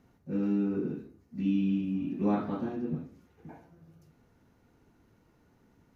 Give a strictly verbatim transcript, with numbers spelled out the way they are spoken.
eh, di luar kota itu Pak?